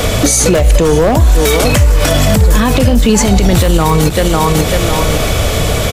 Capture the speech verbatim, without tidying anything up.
left over. I have taken three centimeter long, meter long, meter long.